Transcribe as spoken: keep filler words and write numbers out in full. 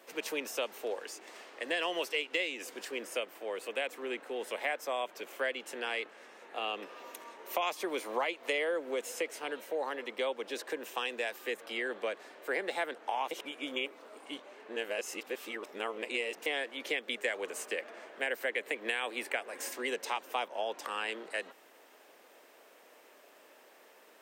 between sub fours, and then almost eight days between sub fours. So that's really cool. So hats off to Freddie tonight. Um, Foster was right there with six hundred, four hundred to go, but just couldn't find that fifth gear. But for him to have an off, you can't, you can't beat that with a stick. Matter of fact, I think now he's got like three of the top five all time at